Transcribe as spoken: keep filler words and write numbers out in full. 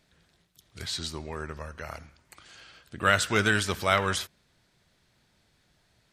This is the word of our God. The grass withers, the flowers